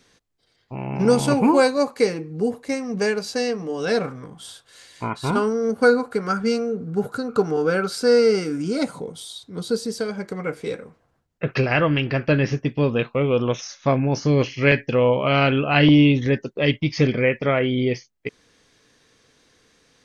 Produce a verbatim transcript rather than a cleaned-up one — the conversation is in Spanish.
No son Ujú, juegos que busquen verse modernos. ujú. Son juegos que más bien buscan como verse viejos. No sé si sabes a qué me refiero. Claro, me encantan ese tipo de juegos, los famosos retro. Ah, hay retro, hay pixel retro, hay